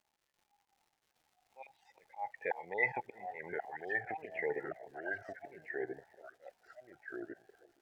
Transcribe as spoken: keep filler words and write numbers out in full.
Thus, the cocktail may have been named or may have been traded or may have been traded for penetrated.